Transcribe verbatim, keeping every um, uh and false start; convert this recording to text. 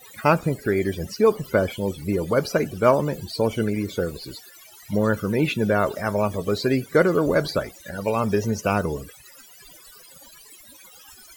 content creators, and SEAL professionals via website development and social media services. For more information about Avalon Publicity, go to their website, avalon business dot org.